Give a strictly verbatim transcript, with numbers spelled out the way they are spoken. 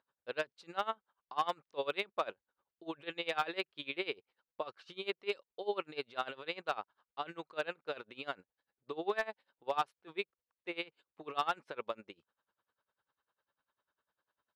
रचना आमतौरें पर उड्डने आह्ले कीड़े, पक्षियें ते होरनें जानवरें दा अनुकरण करदियां न, दोऐ वास्तविक ते पुराण सरबंधी।